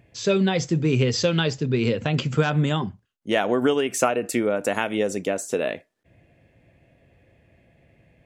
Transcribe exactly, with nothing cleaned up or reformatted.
So nice to be here. So nice to be here. Thank you for having me on. Yeah, we're really excited to uh, to have you as a guest today.